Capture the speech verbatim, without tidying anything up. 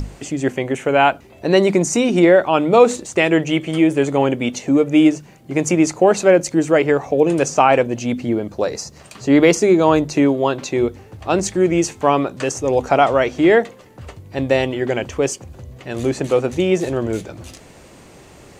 Just use your fingers for that. And then you can see here on most standard G P Us, there's going to be two of these. You can see these coarse threaded screws right here holding the side of the G P U in place. So you're basically going to want to unscrew these from this little cutout right here, and then you're going to twist and loosen both of these and remove them.